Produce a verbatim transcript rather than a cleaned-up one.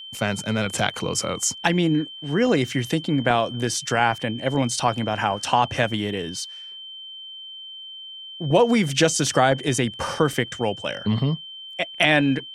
defense and then attack closeouts. I mean, really, if you're thinking about this draft and everyone's talking about how top-heavy it is, what we've just described is a perfect role player. Mm-hmm. And